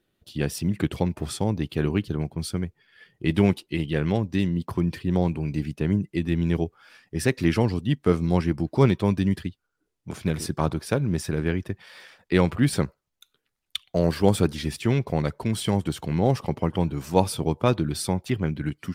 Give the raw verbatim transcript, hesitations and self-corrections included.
qui assimilent que trente pour cent des calories qu'elles vont consommer. Et donc également des micronutriments, donc des vitamines et des minéraux. Et c'est vrai que les gens aujourd'hui peuvent manger beaucoup en étant dénutris. Au final, c'est paradoxal, mais c'est la vérité. Et en plus, en jouant sur la digestion, quand on a conscience de ce qu'on mange, quand on prend le temps de voir ce repas, de le sentir, même de le toucher,